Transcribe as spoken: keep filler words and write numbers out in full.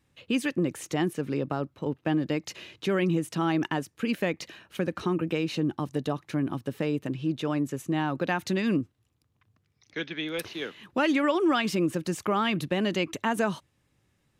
He's written extensively about Pope Benedict during his time as prefect for the Congregation of the Doctrine of the Faith, and he joins us now. Good afternoon. Good to be with you. Well, your own writings have described Benedict as a